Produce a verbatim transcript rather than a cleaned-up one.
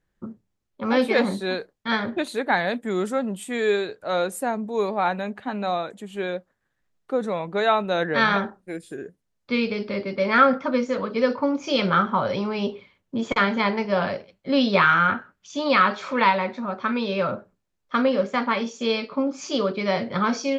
有没它有觉得很？确实，嗯确实感觉，比如说你去呃散步的话，能看到就是各种各样的人吧，嗯。就是对对对对对，然后特别是我觉得空气也蛮好的，因为你想一下那个绿芽、新芽出来了之后，它们也有，它们有散发一些空气，我觉得，然后吸